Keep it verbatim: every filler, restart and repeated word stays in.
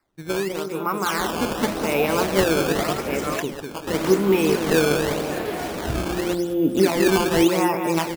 Vendo uma mata, é, ela vende, é, assim, é gourmet. E aí uma manhã ela